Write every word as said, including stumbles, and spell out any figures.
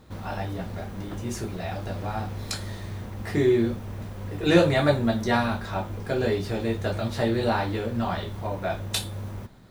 อะไรอย่างแบบดีที่สุดแล้วแต่ว่าคือเรื่องนี้มันมันยากครับก็เลยเชอร์เลตจะต้องใช้เวลาเยอะหน่อยพอแบบ